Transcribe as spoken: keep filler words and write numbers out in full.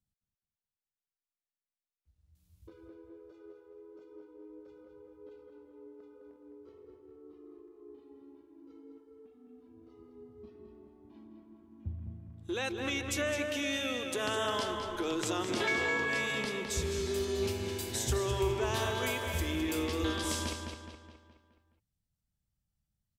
Let me take you down, 'cause I'm going to strawberry fields.